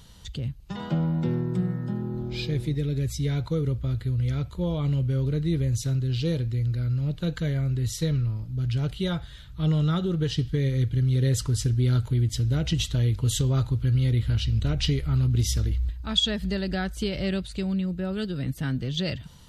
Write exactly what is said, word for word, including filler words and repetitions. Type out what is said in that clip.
Šefi delegacijako Evropake unijako, ano Beogradi, Vincent de Gerdenga, notaka e ande semno Badžakija, ano nadurbešipe e premijeresko Srbijako Ivica Dačić, taj Kosovako premijeri Hašim Tači, ano Briseli. A šef delegacije Europske unije u Beogradu, Vincent de Ger.